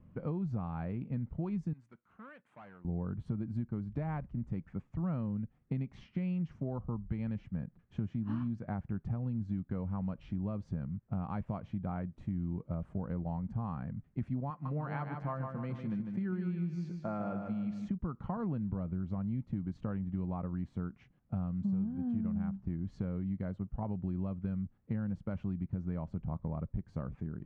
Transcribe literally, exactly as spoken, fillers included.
Ozai and poisons the current Fire Lord so that Zuko's dad can take the throne in exchange for her banishment. So she leaves after telling Zuko how much she loves him. Uh, I thought she died too uh, for a long time. If you want more, more Avatar, Avatar information and theories, uh, the Super Carlin Brothers on YouTube is starting to do a lot of research um, so mm. that you don't have to. So you guys would probably love them, Aaron especially, because they also talk a lot of Pixar theories.